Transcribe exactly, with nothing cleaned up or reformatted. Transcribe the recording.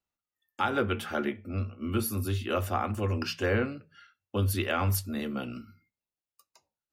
Alle Beteiligten müssen sich ihrer Verantwortung stellen und sie ernst nehmen.